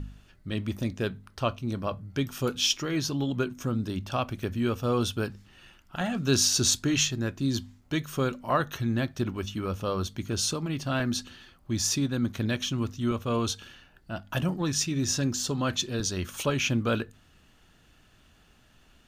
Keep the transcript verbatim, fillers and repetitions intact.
Maybe think that talking about Bigfoot strays a little bit from the topic of U F Os, but I have this suspicion that these Bigfoot are connected with U F Os because so many times we see them in connection with U F Os. Uh, I don't really see these things so much as a Fleishman, but